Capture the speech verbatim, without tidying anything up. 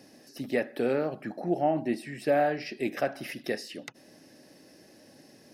Instigateur du courant des usages et gratifications.